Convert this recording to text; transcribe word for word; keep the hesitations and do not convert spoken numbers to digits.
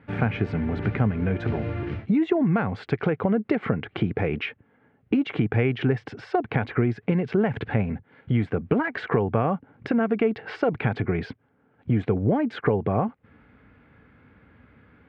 Fascism was becoming notable. Use your mouse to click on a different key page. Each key page lists subcategories in its left pane. Use the black scroll bar to navigate subcategories. Use the white scroll bar